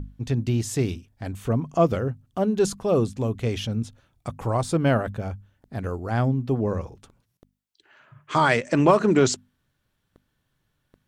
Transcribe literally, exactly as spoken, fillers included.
Washington, D C, and from other undisclosed locations across America and around the world. Hi, and welcome to a